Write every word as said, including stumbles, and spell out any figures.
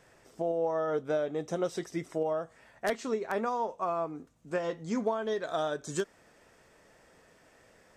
for the Nintendo sixty-four. Actually, I know um, that you wanted uh, to just